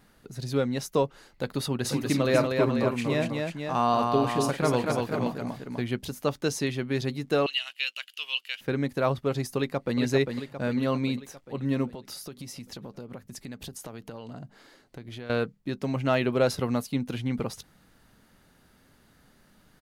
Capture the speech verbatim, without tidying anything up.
zřizuje město, tak to jsou desítky miliard korun ročně a to už je sakra velká, velká, velká firma. Takže představte si, že by ředitel nějaké takto velké firmy, která hospodaří s tolika penězi, měl mít odměnu pod sto tisíc třeba, to je prakticky nepředstavitelné. Takže je to možná i dobré srovnat s tím tržním prostředím.